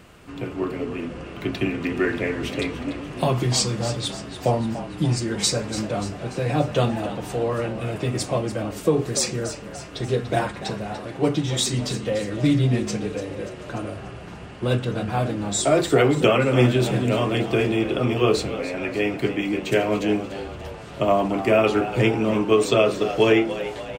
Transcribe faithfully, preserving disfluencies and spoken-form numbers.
that we're going to be continue to be very dangerous teams. Obviously, that is far easier said than done, but they have done that before, and, and I think it's probably been a focus here to get back to that. Like, what did you see today, or leading into today, that kind of led to them having those? Oh, that's great. We've done it. I mean, just, you know, I think they need, I mean, listen, man, the game could be challenging um, when guys are painting on both sides of the plate.